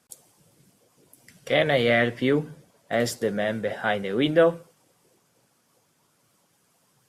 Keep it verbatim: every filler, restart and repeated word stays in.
"Can I help you?" asked the man behind the window.